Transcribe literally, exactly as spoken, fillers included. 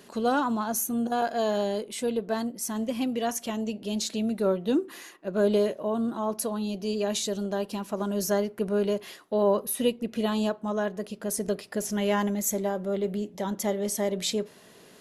kulağa ama aslında e, şöyle ben sende hem biraz kendi gençliğimi gördüm. E, Böyle on altı on yedi yaşlarındayken falan özellikle böyle o sürekli plan yapmalar dakikası dakikasına yani mesela böyle bir dantel vesaire bir şey